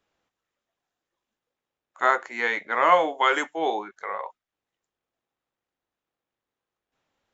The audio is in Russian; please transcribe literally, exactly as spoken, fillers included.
как я играл в волейбол играл